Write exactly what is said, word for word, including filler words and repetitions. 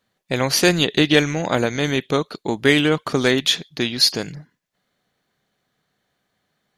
Elle enseigne également à la même époque au Baylor College de Houston.